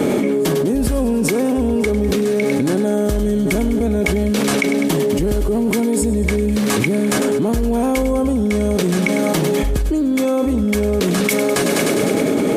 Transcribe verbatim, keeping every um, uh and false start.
Man, wow, I'm in your